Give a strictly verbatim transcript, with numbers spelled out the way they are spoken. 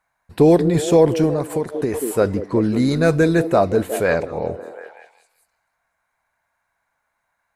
Torni sorge una fortezza di collina dell'età del ferro.